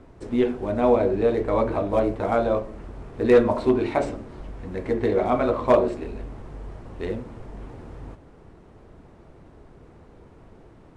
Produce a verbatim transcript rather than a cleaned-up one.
تسبيح ونوى ذلك وجه الله تعالى اللي هي المقصود الحسن، انك انت يبقى عملك خالص لله. فاهم؟